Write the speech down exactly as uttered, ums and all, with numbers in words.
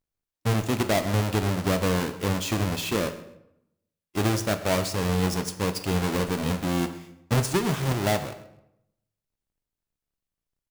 when you think about men getting together and shooting the shit, it is that bar setting, it is that sports game, or whatever it may be, and it's very high level.